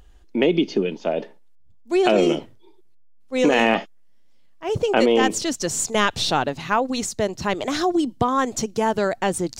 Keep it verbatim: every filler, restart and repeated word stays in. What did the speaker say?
Maybe two inside. Really? I don't know. Really? Nah. I think that I mean, that's just a snapshot of how we spend time and how we bond together as a